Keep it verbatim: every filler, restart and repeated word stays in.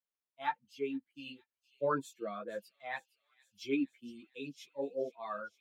at J P Hoornstra. That's at J P H O O R